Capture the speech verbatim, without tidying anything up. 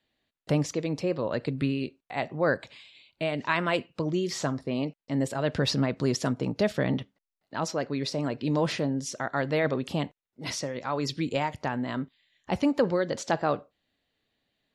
Thanksgiving table. It could be at work. And I might believe something and this other person might believe something different. Also, like what you were saying, like emotions are, are there, but we can't necessarily always react on them. I think the word that stuck out